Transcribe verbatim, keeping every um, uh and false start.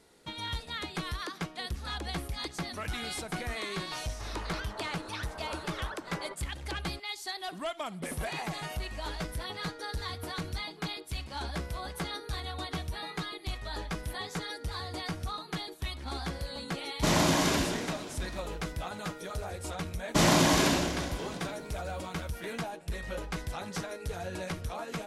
Producer Case. Yeah, yeah, yeah, yeah. The top combination of Roman baby. Turn up the lights and make me tickle. Put your money when you feel my nipple. Such a girl that call me frickle, yeah. Sickle, sickle. Turn up your lights and make me tickle. Put on girl, I wanna feel that nipple. Sunshine girl, then call you.